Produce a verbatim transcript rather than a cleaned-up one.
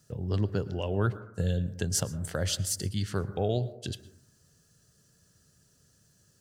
a little bit lower than, than something fresh and sticky for a bowl. Just